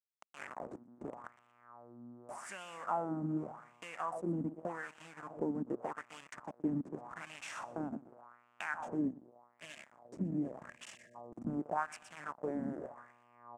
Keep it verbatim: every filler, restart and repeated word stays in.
So um, they also need to clear forward the order into finish um, actually to the Washington where